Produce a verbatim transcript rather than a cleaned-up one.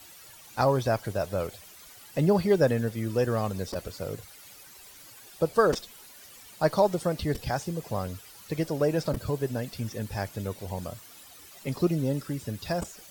hours after that vote, and you'll hear that interview later on in this episode. But first, I called the Frontier's Cassie McClung to get the latest on COVID nineteen's impact in Oklahoma, including the increase in tests